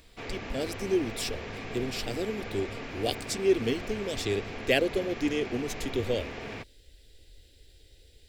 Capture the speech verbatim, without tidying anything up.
এটি পাঁচ দিনের উৎসব এবং সাধারণত ওয়াকচিংয়ের মেইতেই মাসের তেরোতম দিনে অনুষ্ঠিত হয়।